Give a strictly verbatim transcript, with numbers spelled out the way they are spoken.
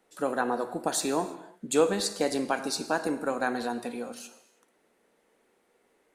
Programa d'ocupació, joves que hagin participat en programes anteriors.